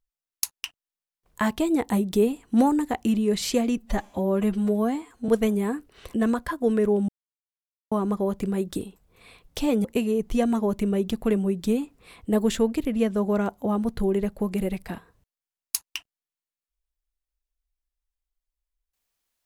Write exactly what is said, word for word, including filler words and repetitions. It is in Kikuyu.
Akenya aingĩ monaga irio cia rita o rĩmwe mũthenya na makagũmĩrwo wa magoti maingĩ. Kenya ĩgĩtia magoti maingĩ kũrĩ mũingĩ na gũcũngĩrĩria thogora wa mũtũrĩre kuongerereka.